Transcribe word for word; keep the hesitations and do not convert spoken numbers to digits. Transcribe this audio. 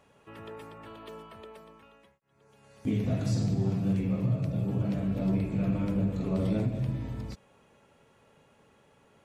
Minta kesembuhan dari Bapak Teguh Anantawi Kraman dan keluarga.